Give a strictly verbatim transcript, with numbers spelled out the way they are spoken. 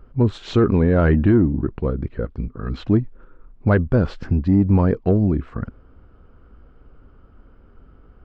"Most certainly I do," replied the Captain earnestly. "My best, indeed my only friend."